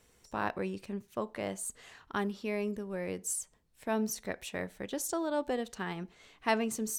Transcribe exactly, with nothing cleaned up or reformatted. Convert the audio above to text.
spot where you can focus on hearing the words from Scripture for just a little bit of time, having some